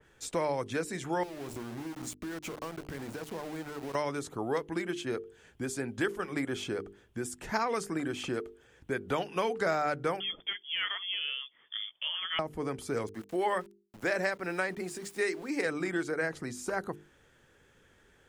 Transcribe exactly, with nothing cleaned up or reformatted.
Saul, Jesse's role was to remove the spiritual underpinnings. That's why we ended up with all this corrupt leadership, this indifferent leadership, this callous leadership that don't know God, don't out for themselves. Before that happened in nineteen sixty-eight, we had leaders that actually sacrificed